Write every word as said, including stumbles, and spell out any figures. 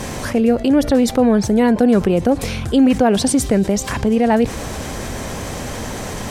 Evangelio y nuestro obispo Monseñor Antonio Prieto invitó a los asistentes a pedir a la Virgen